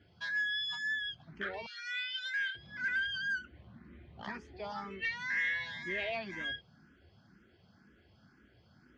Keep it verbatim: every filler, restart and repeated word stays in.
Okay. Just, um, yeah, there you go.